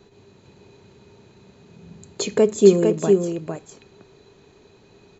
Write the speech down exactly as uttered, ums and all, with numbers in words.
чикатило ебать